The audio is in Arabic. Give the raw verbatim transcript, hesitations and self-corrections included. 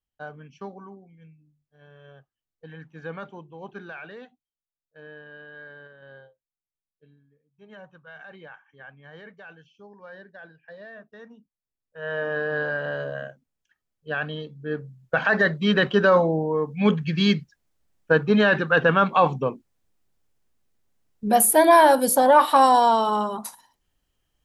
آه، من شغله ومن آه، الالتزامات والضغوط اللي عليه. آه، الدنيا هتبقى اريح، يعني هيرجع للشغل وهيرجع للحياه تاني. آه، يعني ب- بحاجه جديده كده وبمود جديد، فالدنيا هتبقى تمام افضل. بس انا بصراحة